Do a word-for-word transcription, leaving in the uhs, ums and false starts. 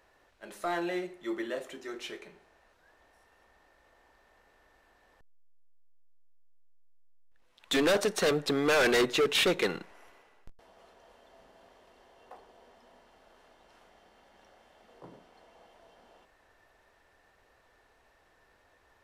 And finally, you'll be left with your chicken. Do not attempt to marinate your chicken.